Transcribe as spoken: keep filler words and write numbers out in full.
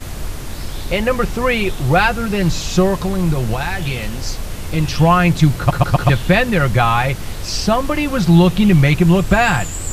And number three, rather than circling the wagons and trying to defend their guy, somebody was looking to make him look bad.